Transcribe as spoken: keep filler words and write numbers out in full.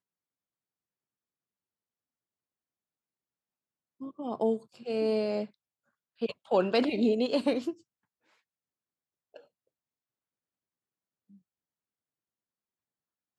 อ้อ โอเค เหตุผลเป็นอย่างงี้นี่ เอง อืม